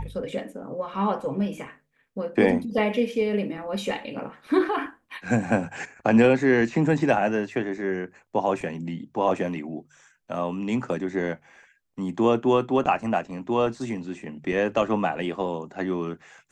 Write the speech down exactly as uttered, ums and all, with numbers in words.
不错的选择，我好好琢磨一下，我估计对。就在这些里面我选一个了。反正是青春期的孩子，确实是不好选礼，不好选礼物。呃，我们宁可就是你多多多打听打听，多咨询咨询，别到时候买了以后他就